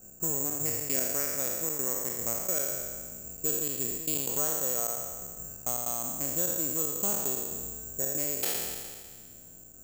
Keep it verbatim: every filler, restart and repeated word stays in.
Here, this is the theme right there. Um, and just these little touches that make